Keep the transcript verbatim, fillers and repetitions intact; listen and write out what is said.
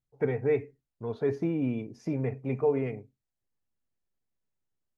tres D. No sé si, si me explico bien.